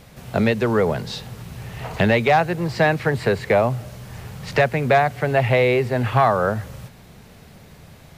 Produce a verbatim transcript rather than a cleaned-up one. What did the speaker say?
amid the ruins. And they gathered in San Francisco, stepping back from the haze and horror